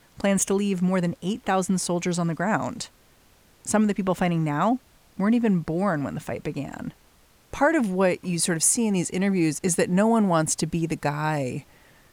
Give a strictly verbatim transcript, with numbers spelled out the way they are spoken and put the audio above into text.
plans to leave more than eight thousand soldiers on the ground. Some of the people fighting now weren't even born when the fight began. Part of what you sort of see in these interviews is that no one wants to be the guy